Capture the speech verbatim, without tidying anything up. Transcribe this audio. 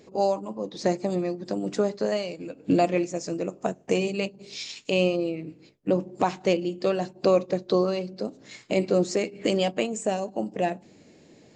horno, porque tú sabes que a mí me gusta mucho esto de la realización de los pasteles, eh, los pastelitos, las tortas, todo esto. Entonces tenía pensado comprar